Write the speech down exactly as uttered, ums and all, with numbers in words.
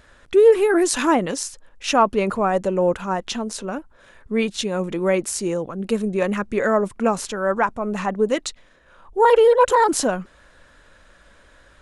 "Do you hear His Highness?" sharply inquired the Lord High Chancellor, reaching over the Great Seal and giving the unhappy Earl of Gloucester a rap on the head with it. "Why do you not answer?"